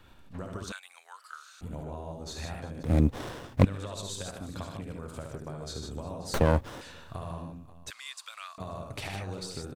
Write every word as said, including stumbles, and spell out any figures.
representing a worker, you know, while all this happened. And, and there was also staff in the company that were affected by this as well. So um, to me, it's been a, a catalyst to,